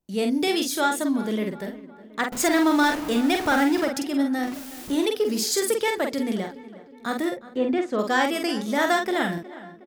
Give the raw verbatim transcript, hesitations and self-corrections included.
എന്റെ വിശ്വാസം മുതലെടുത്ത് അച്ഛനമ്മമാർ എന്നെ പറഞ്ഞു പറ്റിക്കുമെന്ന് എനിക്ക് വിശ്വസിക്കാൻ പറ്റുന്നില്ല. അത് എന്റെ സ്വകാര്യത ഇല്ലാതാക്കലാണ്.